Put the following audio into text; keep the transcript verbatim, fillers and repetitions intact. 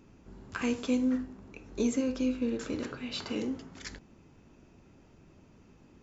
I can is it okay if you repeat the question